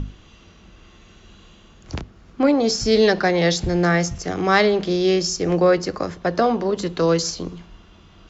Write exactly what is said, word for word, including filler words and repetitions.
Мы не сильно, конечно, Настя. Маленький ей семь годиков, потом будет осень.